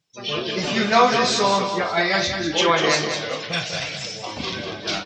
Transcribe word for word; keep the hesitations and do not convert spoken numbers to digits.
If you know this song, I ask you to join in.